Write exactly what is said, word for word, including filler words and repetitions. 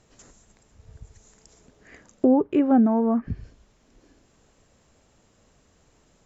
у иванова